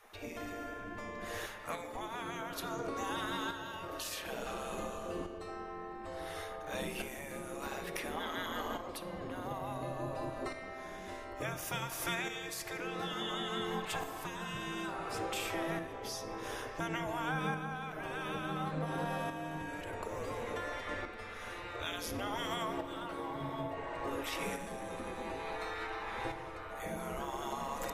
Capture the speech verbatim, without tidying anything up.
If a face could launch a thousand ships, then where am I to go? There's no one home but you. You're all